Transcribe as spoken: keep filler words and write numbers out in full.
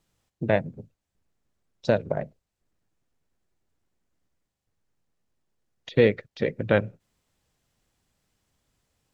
Done. चल bye. ठीक ठीक डन।